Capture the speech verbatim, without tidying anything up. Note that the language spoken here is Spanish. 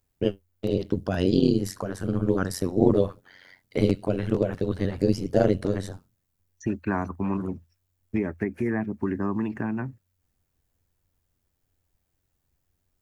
eh, tu país, cuáles son los lugares seguros, eh, cuáles lugares te gustaría que visitar y todo eso. Sí, claro, como no. Fíjate que la República Dominicana